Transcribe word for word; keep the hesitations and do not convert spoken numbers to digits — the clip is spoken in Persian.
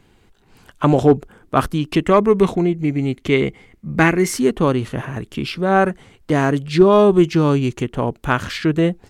اما خب وقتی کتاب رو بخونید میبینید که بررسی تاریخ هر کشور در جا به جای کتاب پخش شده